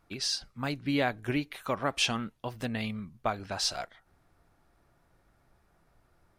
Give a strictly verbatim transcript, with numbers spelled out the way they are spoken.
This might be a Greek corruption of the name Bagdassar.